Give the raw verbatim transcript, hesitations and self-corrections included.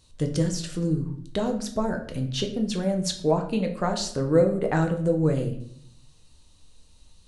The dust flew, dogs barked, and chickens ran squawking across the road out of the way.